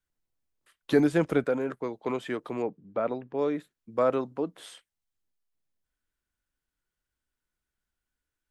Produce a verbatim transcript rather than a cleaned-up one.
¿Quiénes se enfrentan en el juego conocido como Battle Boys, Battle Bots?